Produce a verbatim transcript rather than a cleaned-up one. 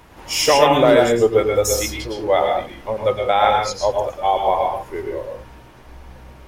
Sean lies within the Seetal Valley, on the banks of the Abajo River.